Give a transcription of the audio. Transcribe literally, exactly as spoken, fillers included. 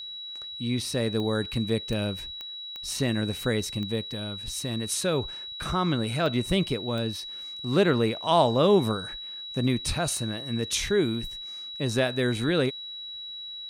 you say the word convict of sin, or the phrase convict of sin. It's so commonly held. You think it was literally all over the New Testament, and the truth is that there's really